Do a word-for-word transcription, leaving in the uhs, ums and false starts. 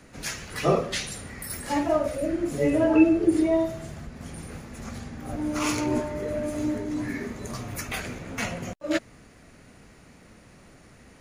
Hah? Kalau ini saya ini dia.